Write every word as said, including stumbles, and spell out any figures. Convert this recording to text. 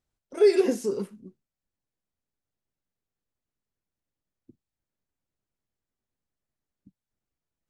Regreso.